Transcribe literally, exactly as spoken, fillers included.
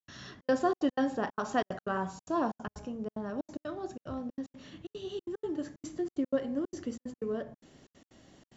There were some students like outside the class, so I was asking them like what's going on what's going on then I say hey hey you know the Kristen Stewart you know who's Kristen Stewart